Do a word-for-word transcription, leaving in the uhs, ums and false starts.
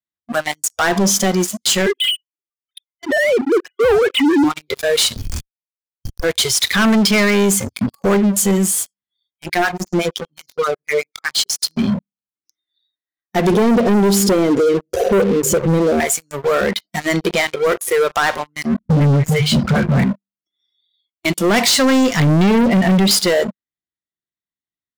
women's Bible studies in church, and morning devotion. Purchased commentaries and concordances, and God was making His word very precious to me. I began to understand the importance of memorizing the word, and then began to work through a Bible memorization program. Intellectually, I knew and understood